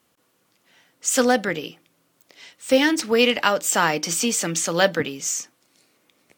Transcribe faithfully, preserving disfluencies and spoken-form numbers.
Celebrity. Fans waited outside to see some celebrities.